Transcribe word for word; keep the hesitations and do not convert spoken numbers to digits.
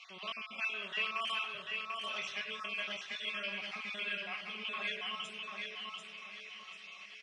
اللهم الغنى واشهد ان محمدا عبده ورسوله